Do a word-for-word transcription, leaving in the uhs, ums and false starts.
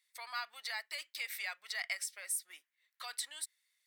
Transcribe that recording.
From Abuja, take Kefi Abuja Expressway. Continue